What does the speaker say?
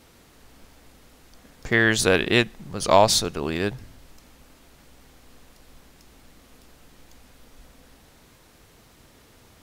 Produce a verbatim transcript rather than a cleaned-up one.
appears that it was also deleted.